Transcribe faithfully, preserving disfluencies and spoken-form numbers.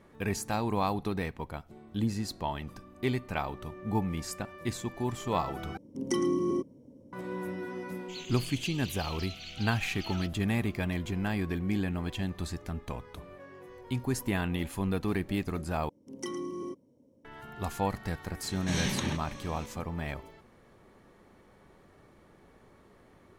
Restauro auto d'epoca, Leasys Point, elettrauto, gommista e soccorso auto. L'Officina Zauri nasce come generica nel gennaio del millenovecentosettantotto. In questi anni il fondatore Pietro Zauri la forte attrazione verso il marchio Alfa Romeo.